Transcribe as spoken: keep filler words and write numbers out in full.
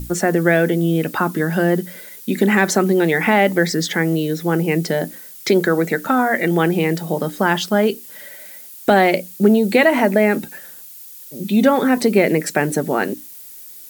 the side of the road and you need to pop your hood, you can have something on your head versus trying to use one hand to tinker with your car and one hand to hold a flashlight. But when you get a headlamp, you don't have to get an expensive one.